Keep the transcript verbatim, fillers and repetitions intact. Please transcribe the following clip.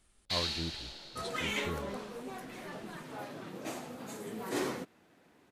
Our duty is to ensure